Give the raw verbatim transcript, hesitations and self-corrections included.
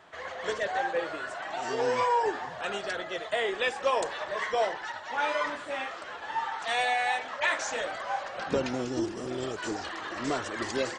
Look at them babies. Woo! I need y'all to get it. Hey, let's go. Let's go. Quiet on the set. And action.